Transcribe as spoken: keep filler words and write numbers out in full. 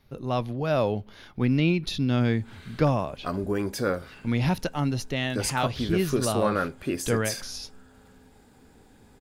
that love well, we need to know God. I'm going to and we have to understand how his love directs